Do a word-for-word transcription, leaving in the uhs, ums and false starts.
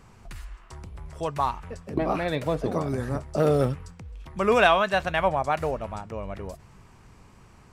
โคตรบ้าไม่ไม่เล็งโคตรสูงเออมันรู้แล้วว่ามันจะสแนปออกมาป่ะโดดออกมาโดดออกมาดู